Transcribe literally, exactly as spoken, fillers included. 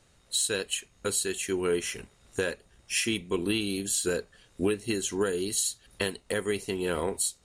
such a situation, that she believes that with his race and everything else,